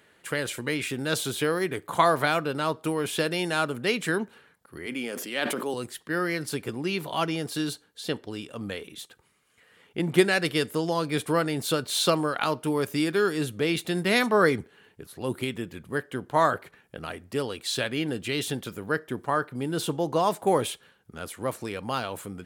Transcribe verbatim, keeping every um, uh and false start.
Transformation necessary to carve out an outdoor setting out of nature, creating a theatrical experience that can leave audiences simply amazed. In Connecticut, the longest-running such summer outdoor theater is based in Danbury. It's located at Richter Park, an idyllic setting adjacent to the Richter Park Municipal Golf Course, and that's roughly a mile from the